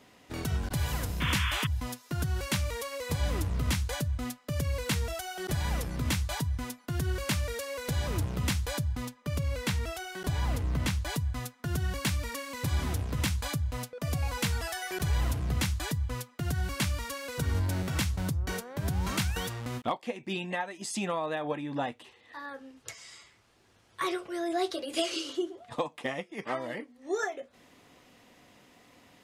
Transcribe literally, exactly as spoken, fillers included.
Okay, Bean, now that you've seen all that, what do you like? Um, I don't really like anything. Okay, alright. I would